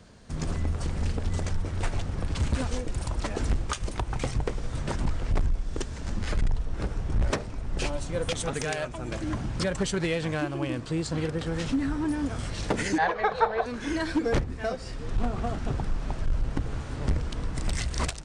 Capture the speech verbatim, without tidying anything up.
You got a picture with the guy on Sunday. You got a picture with the Asian guy on the way in. Please, can I get a picture with you? No, no, no. You mad at me for some reason? No. No.